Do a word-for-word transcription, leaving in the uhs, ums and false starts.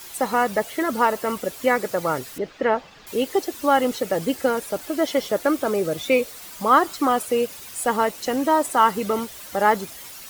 सः दक्षिणभारतं प्रत्यागतवान्, यत्र एकचत्वारिंशदधिकसप्तदशशतं तमे वर्षे मार्च् मासे सः चन्दा साहिबं पराजितवान्।